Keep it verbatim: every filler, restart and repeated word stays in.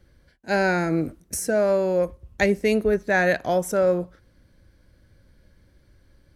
Um, so I think with that, it also